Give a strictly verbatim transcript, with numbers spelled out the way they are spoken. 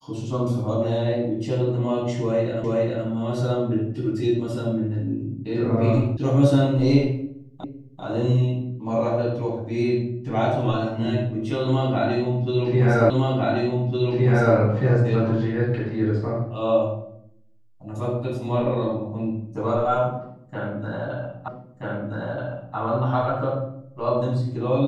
خصوصا في حوارنا يعني بتشغل دماغك شويه شويه لما مثلا بتروتيت مثلا من الاي تو بي، اه. تروح مثلا ايه، بعدين مرة واحدة بتروح بي تبعتهم على هناك، مم. بتشغل دماغك عليهم، بتضرب مثلا فيها دماغك عليهم بتضرب مثلا فيها فيها بيضرب. استراتيجيات كتيرة، صح؟ اه. انا فاكر في مرة لما كنت بلعب، كان كان آه، عملنا حركة اللي هو بنمسك اللي هو